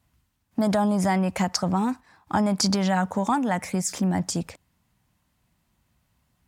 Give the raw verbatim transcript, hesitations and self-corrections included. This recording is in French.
Mais dans les années quatre-vingts, on était déjà au courant de la crise climatique.